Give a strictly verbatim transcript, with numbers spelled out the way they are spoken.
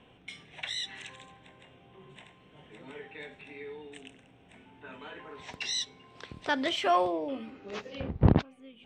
Tá, deixa eu...